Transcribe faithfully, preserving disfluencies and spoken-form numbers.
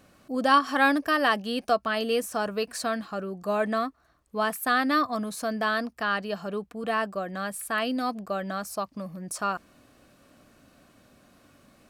उदाहरणका लागि तपाईँले सर्वेक्षणहरू गर्न वा साना अनुसन्धान कार्यहरू पुरा गर्न साइन अप गर्न सक्नुहुन्छ।